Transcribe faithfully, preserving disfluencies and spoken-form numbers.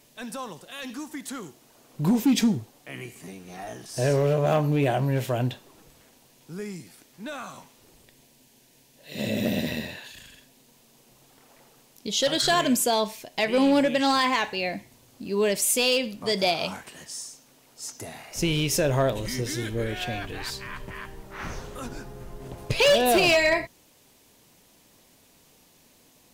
And Donald, and Goofy too. Goofy too. Anything else? Uh, me, I'm your friend. Leave now. He should have shot himself. Everyone would have been a lot happier. You would have saved the day. Heartless. Stay. See, he said heartless. This is where it changes. Pete's yeah. here.